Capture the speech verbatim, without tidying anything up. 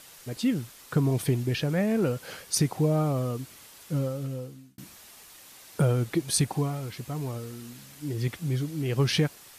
Mathilde, comment on fait une béchamel, c'est quoi, euh, euh, euh, c'est quoi, je sais pas moi, mes, mes, mes recherches